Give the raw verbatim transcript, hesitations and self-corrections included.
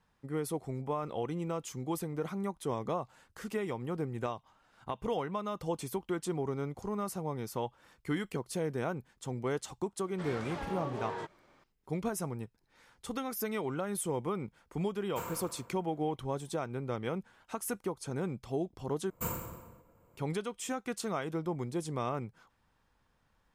교에서 공부한 어린이나 중고생들 학력 저하가 크게 염려됩니다. 앞으로 얼마나 더 지속될지 모르는 코로나 상황에서 교육 격차에 대한 정부의 적극적인 대응이 필요합니다. 공팔삼오님, 초등학생의 온라인 수업은 부모들이 옆에서 지켜보고 도와주지 않는다면 학습 격차는 더욱 벌어질... 경제적 취약계층 아이들도 문제지만